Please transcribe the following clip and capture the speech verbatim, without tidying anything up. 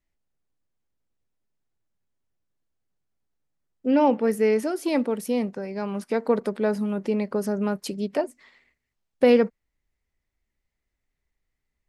No, pues de eso cien por ciento, digamos que a corto plazo uno tiene cosas más chiquitas, pero